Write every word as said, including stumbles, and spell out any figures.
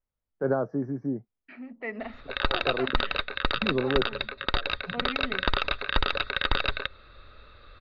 Tenaz, sí, sí, sí. Tenaz. Terrible. Horrible.